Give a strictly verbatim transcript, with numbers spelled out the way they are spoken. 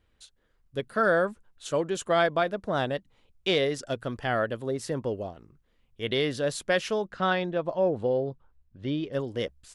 The curve, so described by the planet, is a comparatively simple one. It is a special kind of oval, the ellipse.